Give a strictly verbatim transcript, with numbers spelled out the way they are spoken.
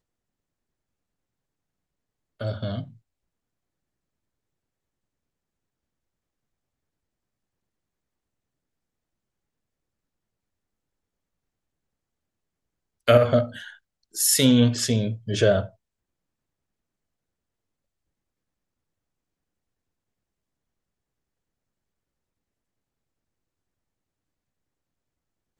Aham. Aham. Sim, sim, já.